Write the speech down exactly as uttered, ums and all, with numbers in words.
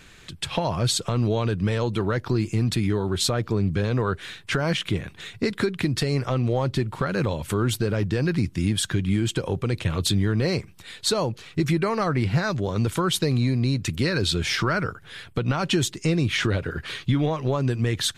to toss unwanted mail directly into your recycling bin or trash can. It could contain unwanted credit offers that identity thieves could use to open accounts in your name. So, if you don't already have one, the first thing you need to get is a shredder. But not just any shredder. You want one that makes